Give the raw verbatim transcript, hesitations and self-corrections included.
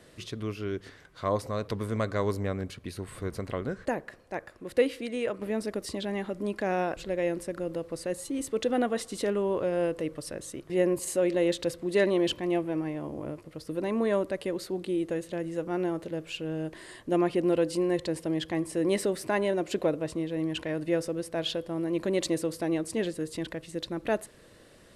Oczywiście duży chaos, no ale to by wymagało zmiany przepisów centralnych? Tak, tak, bo w tej chwili obowiązek odśnieżania chodnika przylegającego do posesji spoczywa na właścicielu tej posesji. Więc o ile jeszcze spółdzielnie mieszkaniowe mają, po prostu wynajmują takie usługi i to jest realizowane, o tyle przy domach jednorodzinnych często mieszkańcy nie są w stanie, na przykład właśnie jeżeli mieszkają dwie osoby starsze, to one niekoniecznie są w stanie odśnieżyć, to jest ciężka fizyczna praca.